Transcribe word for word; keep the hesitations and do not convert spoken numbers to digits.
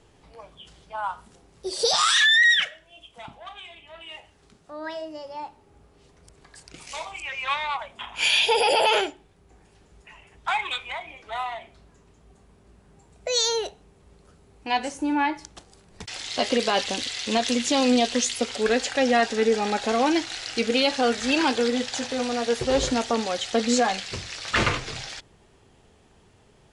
Ja. Oi, oi, oi. Oi, oi, oi. Ай, ай, ай, ай. Надо снимать. Так, ребята, на плите у меня тушится курочка. Я отварила макароны. И приехал Дима, говорит, что-то ему надо срочно помочь. Побежали.